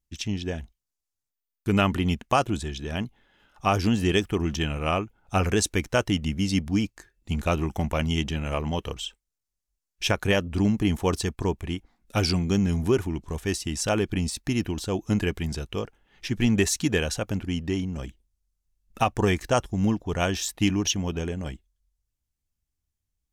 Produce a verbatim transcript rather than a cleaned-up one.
și cinci de ani. Când a împlinit patruzeci de ani, a ajuns directorul general al respectatei divizii Buick din cadrul companiei General Motors. Și-a creat drum prin forțe proprii, ajungând în vârful profesiei sale prin spiritul său întreprinzător și prin deschiderea sa pentru idei noi. A proiectat cu mult curaj stiluri și modele noi.